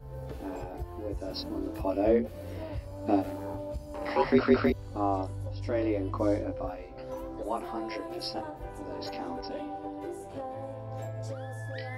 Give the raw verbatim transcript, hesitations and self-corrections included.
uh, with us on the pod out. Uh, our Australian quota by one hundred percent for those counting.